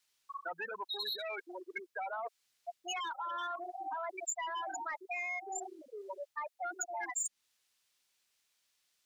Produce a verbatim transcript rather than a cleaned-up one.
Now, Vito, before we go, do you want to give any shout-outs? Yeah, um, I like to shout out to my fans. I feel blessed.